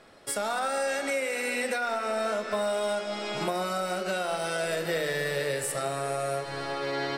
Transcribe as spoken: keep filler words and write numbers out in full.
सा ने दा पा मा गा रे सा।